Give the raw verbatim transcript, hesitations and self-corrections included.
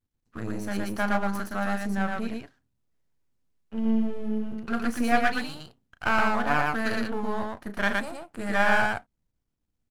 Pues ahí está la bolsa todavía sin abrir. Mm, lo que sí abrí ahora fue el jugo que traje, que era